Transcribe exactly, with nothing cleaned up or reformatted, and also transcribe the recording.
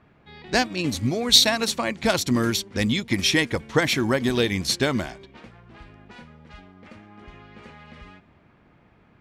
That means more satisfied customers than you can shake a pressure-regulating stem at.